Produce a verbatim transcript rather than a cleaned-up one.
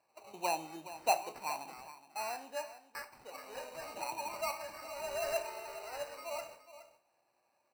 when you set the plan and accept it.